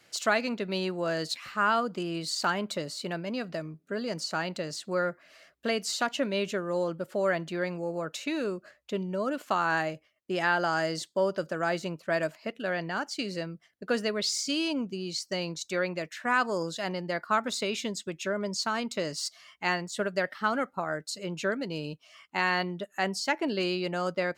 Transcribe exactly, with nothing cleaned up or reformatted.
striking to me was how these scientists, you know, many of them brilliant scientists, were played such a major role before and during World War Two to notify the Allies both of the rising threat of Hitler and Nazism, because they were seeing these things during their travels and in their conversations with German scientists and sort of their counterparts in Germany. And and secondly, you know, their